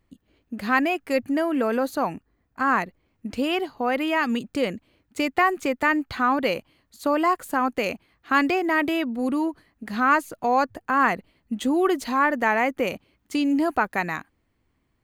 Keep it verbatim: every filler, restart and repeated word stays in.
ᱜᱷᱟᱱᱮ ᱠᱟᱴᱱᱟᱣ ᱞᱚᱞᱚᱥᱚᱝ ᱟᱨ ᱰᱷᱮᱨ ᱦᱚᱭ ᱨᱮᱭᱟᱜ ᱢᱤᱫᱴᱟᱝ ᱪᱮᱛᱟᱱ ᱪᱮᱛᱟᱱ ᱴᱷᱟᱣ ᱨᱮ ᱥᱚᱞᱟᱠᱚ ᱥᱟᱣᱛᱮ ᱦᱟᱸᱰᱮ ᱱᱟᱰᱮ ᱵᱩᱨᱩ ᱜᱷᱟᱥ ᱚᱛ ᱟᱨ ᱡᱷᱩᱲᱼᱡᱷᱟᱲ ᱫᱟᱨᱟᱭᱛᱮ ᱪᱤᱱᱦᱟᱹᱯ ᱟᱠᱟᱱᱟ ᱾